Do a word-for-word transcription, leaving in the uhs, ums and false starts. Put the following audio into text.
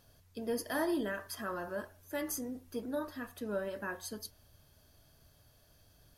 In those early laps, however, Frentzen did not have to worry about such